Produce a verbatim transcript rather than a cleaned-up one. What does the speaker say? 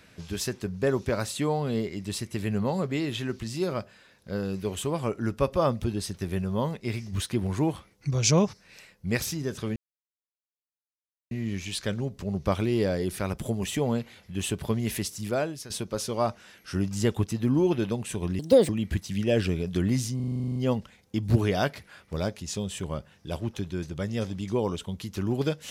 de cette belle opération et, et de cet événement, eh bien, j'ai le plaisir euh, de recevoir le papa un peu de cet événement, Éric Bousquet, bonjour. Bonjour. Merci d'être venu jusqu'à nous pour nous parler et faire la promotion hein, de ce premier festival. Ça se passera, je le disais, à côté de Lourdes, donc sur les deux jolis petits villages de Lézignan et Bourréac, voilà, qui sont sur la route de, de Bagnères de Bigorre lorsqu'on quitte Lourdes.